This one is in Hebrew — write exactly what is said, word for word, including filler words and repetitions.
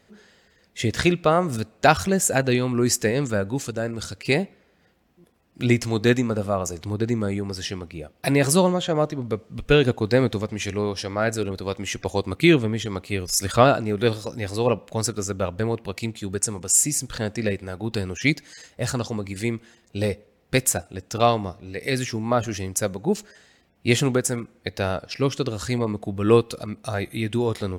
שהתחיל פעם ותכלס עד היום לא הסתיים, והגוף עדיין מחכה להתמודד עם הדבר הזה, להתמודד עם האיום הזה שמגיע. אני אחזור על מה שאמרתי בפרק הקודם, לטובת מי שלא שמע את זה, או לטובת מי שפחות מכיר, ומי שמכיר, סליחה, אני, אני אחזור על הקונספט הזה בהרבה מאוד פרקים, כי הוא בעצם הבסיס מבחינתי להתנהגות האנושית, איך אנחנו מגיבים לפצע, לטראומה, לאיזשהו משהו שנמצא בגוף. יש לנו בעצם את השלושת הדרכים המקובלות הידועות לנו,